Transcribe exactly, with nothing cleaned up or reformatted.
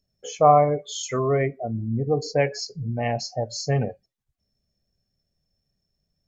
Shire, Surrey and Middlesex mayors have seen it.